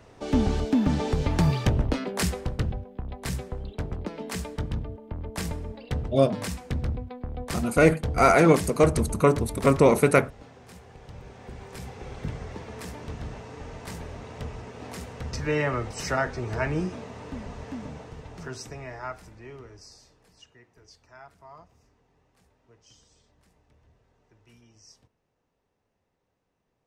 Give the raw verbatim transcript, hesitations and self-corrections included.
اه انا فاكر، آه ايوه افتكرته افتكرته افتكرته وقفتك. Today I'm abstracting honey. First thing I have to do is scrape this cap off, which the bees